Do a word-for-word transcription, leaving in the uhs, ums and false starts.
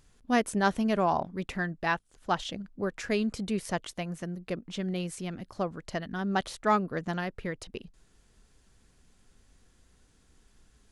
Why, it's nothing at all, returned Beth, flushing. We're trained to do such things in the g- gymnasium at Cloverton, and I'm much stronger than I appear to be.